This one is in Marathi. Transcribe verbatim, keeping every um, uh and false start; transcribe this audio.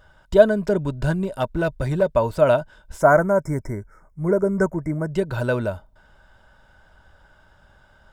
त्यानंतर बुद्धांनी आपला पहिला पावसाळा सारनाथ येथे मुळगंधकुटीमध्ये घालवला.